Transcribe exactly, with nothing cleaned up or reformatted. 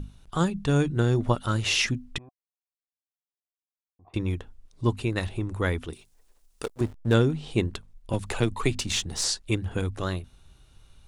I don't know what I should do, continued, looking at him gravely, but with no hint of coquettishness in her glance.